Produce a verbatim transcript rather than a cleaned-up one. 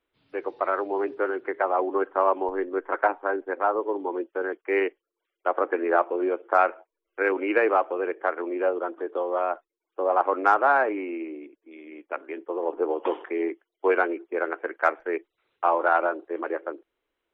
de comparar un momento en el que cada uno estábamos en nuestra casa encerrado con un momento en el que la fraternidad ha podido estar reunida y va a poder estar reunida durante toda toda la jornada y, y también todos los devotos que puedan y quieran acercarse a orar ante María Santísima.